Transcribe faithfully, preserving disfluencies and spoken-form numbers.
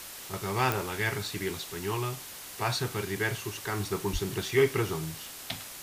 Acabada la Guerra Civil espanyola, passa per diversos camps de concentració i presons.